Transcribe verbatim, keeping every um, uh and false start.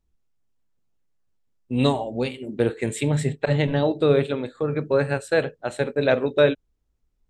No, bueno, pero es que encima si estás en auto es lo mejor que podés hacer, hacerte la ruta del